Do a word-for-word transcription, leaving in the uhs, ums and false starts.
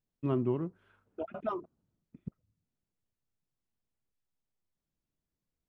doğru. Zaten